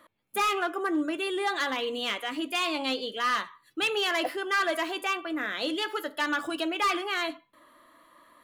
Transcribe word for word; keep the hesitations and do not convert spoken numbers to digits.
แจ้งแล้วก็มันไม่ได้เรื่องอะไรเนี่ยจะให้แจ้งยังไงอีกล่ะไม่มีอะไรคืบหน้าเลยจะให้แจ้งไปไหนเรียกผู้จัดการมาคุยกันไม่ได้หรือไง